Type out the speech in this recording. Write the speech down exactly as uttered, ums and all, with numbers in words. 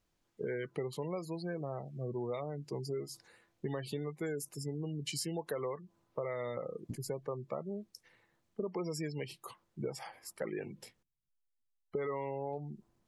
eh, pero son las doce de la madrugada, entonces imagínate, está haciendo muchísimo calor para que sea tan tarde, pero pues así es México, ya sabes, caliente. Pero